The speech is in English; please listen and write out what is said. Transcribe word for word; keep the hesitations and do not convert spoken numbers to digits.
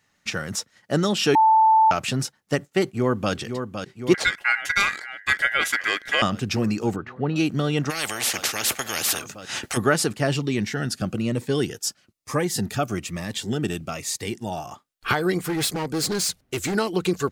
Insurance, and they'll show you options that fit your budget. Your budget. Your Get to join the over twenty-eight million drivers who trust Progressive. Progressive Casualty Insurance Company and Affiliates. Price and coverage match limited by state law. Hiring for your small business? If you're not looking for